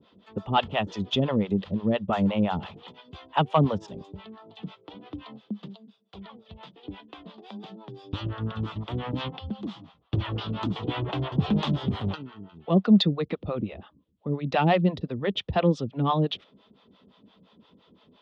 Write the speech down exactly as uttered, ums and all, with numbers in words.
The podcast is generated and read by an A I. Have fun listening. Welcome to Wikipedia, where we dive into the rich petals of knowledge